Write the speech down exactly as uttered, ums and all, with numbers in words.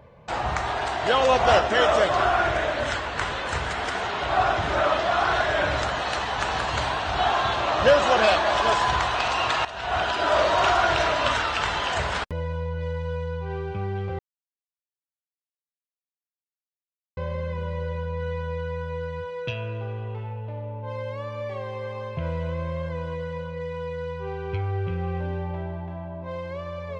Y'all up there, pay attention. Here's what happened. Listen.